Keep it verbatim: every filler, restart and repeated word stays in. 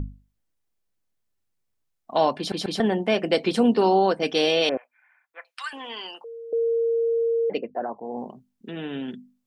어, 비숑, 비쳤는데, 근데 비숑도 되게 예쁜 되겠더라고. 음.